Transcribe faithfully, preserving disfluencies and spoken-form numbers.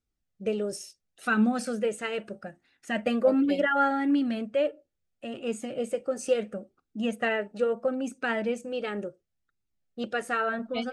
de los famosos de esa época. O sea, tengo muy Ok. grabado en mi mente eh, ese, ese concierto y estar yo con mis padres mirando y pasaban Ok. cosas